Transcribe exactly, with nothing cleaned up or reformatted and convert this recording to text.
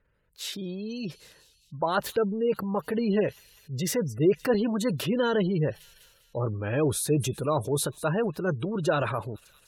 छी! बाथटब में एक मकड़ी है जिसे देखकर ही मुझे घिन आ रही है और मैं उससे जितना हो सकता है उतना दूर जा रहा हूँ।